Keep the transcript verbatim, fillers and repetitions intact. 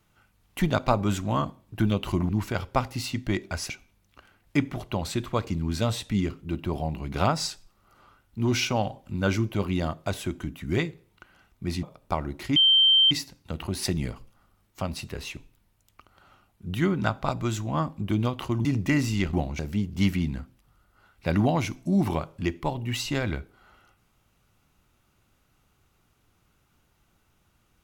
Tu n'as pas besoin de notre loup nous faire participer à ça. Et pourtant, c'est toi qui nous inspires de te rendre grâce. Nos chants n'ajoutent rien à ce que tu es, mais ils par le Christ, notre Seigneur. Fin de citation. Dieu n'a pas besoin de notre louange. Il désire louange, la vie divine. La louange ouvre les portes du ciel.